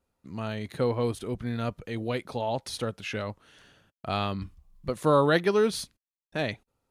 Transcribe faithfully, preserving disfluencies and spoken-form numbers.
my co-host opening up a White Claw to start the show. Um, but for our regulars, hey,